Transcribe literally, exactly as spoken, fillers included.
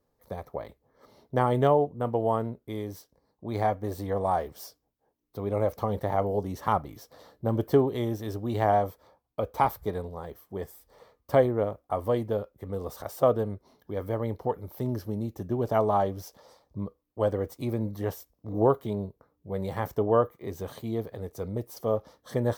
that way. Now, I know number one is we have busier lives, so we don't have time to have all these hobbies. Number two is is we have a tafkid in life with Torah, Avodah, Gemilas Chasadim. We have very important things we need to do with our lives, whether it's even just working when you have to work is a chiyuv and it's a mitzvah. Chinuch